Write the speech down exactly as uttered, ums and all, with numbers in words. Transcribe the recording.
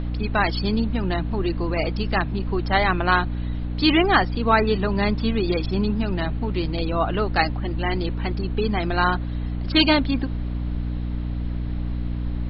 ပြည်ပရင်းနှီးမြှုပ်နှံမှုတွေကိုပဲအဓိကမှီခိုကြရမလားပြည်တွင်းကစီးပွားရေးလုပ်ငန်းကြီးတွေရဲ့ရင်းနှီးမြှုပ်နှံမှုတွေနဲ့ရောအလို့အကိုင်ခွင့်လန်းတွေဖန်တီးပေးနိုင်မလားအခြေခံပြည်သူ